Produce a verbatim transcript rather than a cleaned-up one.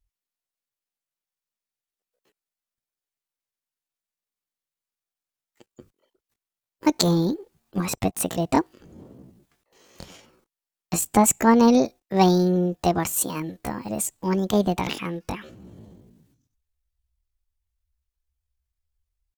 Ok, huésped secreto. Estás con el veinte por ciento. Eres única y detergente.